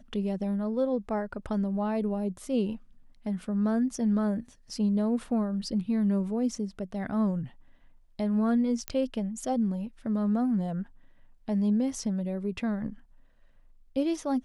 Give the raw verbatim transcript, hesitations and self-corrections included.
together in a little bark upon the wide, wide sea, and for months and months see no forms and hear no voices but their own, and one is taken suddenly from among them, and they miss him at every turn. It is like